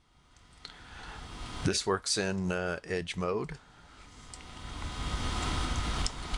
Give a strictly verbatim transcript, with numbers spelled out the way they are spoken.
This works in uh, Edge mode.